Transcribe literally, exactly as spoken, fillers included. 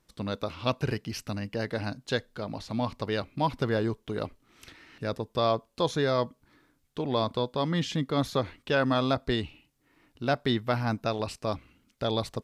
Hatrikista, niin käykähän tsekkaamassa mahtavia, mahtavia juttuja. Ja tota, tosiaan tullaan tota Mishin kanssa käymään läpi, läpi vähän tällaista, tällaista